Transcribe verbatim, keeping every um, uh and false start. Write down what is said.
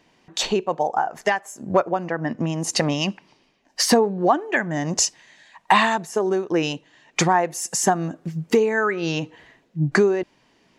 capable of. That's what wonderment means to me. So wonderment absolutely drives some very good